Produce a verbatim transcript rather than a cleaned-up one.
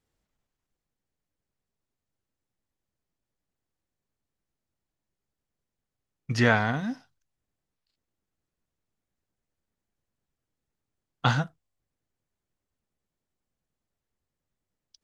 Ya. Ajá.